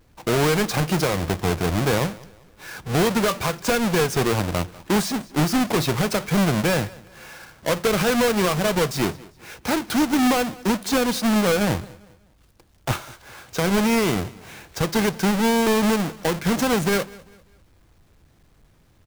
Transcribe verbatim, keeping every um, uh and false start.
오후에는 장기자랑도 보여드렸는데요. 모두가 박장대소를 하느라 웃음, 웃음꽃이 활짝 폈는데 어떤 할머니와 할아버지 단 두 분만 웃지 않으시는 거예요. 아, 자, 할머니 저쪽에 두 분은 어, 괜찮으세요?